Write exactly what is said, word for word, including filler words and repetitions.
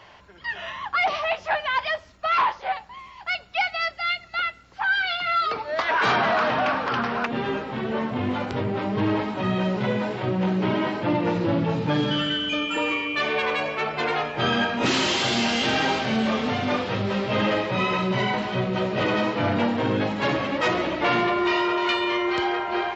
I hate you, and I despise you! I give you back my